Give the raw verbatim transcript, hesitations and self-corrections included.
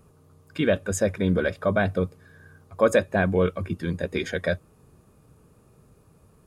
Kivett a szekrényből egy kabátot, a kazettából a kitüntetéseket.